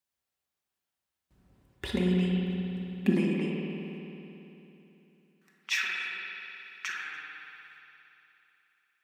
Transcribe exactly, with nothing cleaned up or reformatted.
Planing, bleeding. Tree, dream.